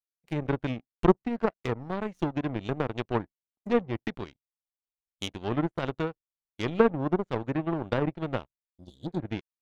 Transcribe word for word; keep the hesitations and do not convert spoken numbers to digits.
കേന്ദ്രത്തിൽ പ്രത്യേക M R I സൗകര്യമില്ലെന്നറിഞ്ഞപ്പോൾ ഞാൻ ഞെട്ടിപ്പോയി. ഇതുപോലൊരു സ്ഥലത്ത് എല്ലാ നൂതന സൗകര്യങ്ങളും ഉണ്ടായിരിക്കുമെന്നാ നീ കരുതി.